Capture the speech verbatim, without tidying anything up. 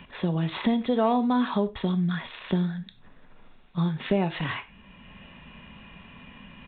So I centered all my hopes on my son, on Fairfax.